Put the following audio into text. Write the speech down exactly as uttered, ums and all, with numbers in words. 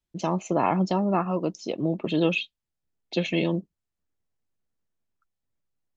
姜思达，然后姜思达还有个节目，不是就是就是用